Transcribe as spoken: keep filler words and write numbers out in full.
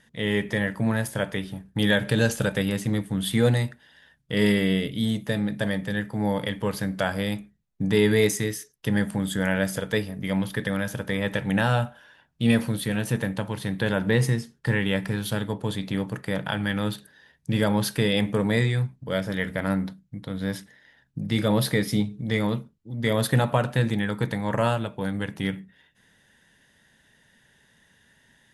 eh, tener como una estrategia, mirar que la estrategia sí me funcione eh, y tam- también tener como el porcentaje de veces que me funciona la estrategia. Digamos que tengo una estrategia determinada y me funciona el setenta por ciento de las veces, creería que eso es algo positivo porque al menos digamos que en promedio voy a salir ganando. Entonces, digamos que sí, digamos, digamos que una parte del dinero que tengo ahorrada la puedo invertir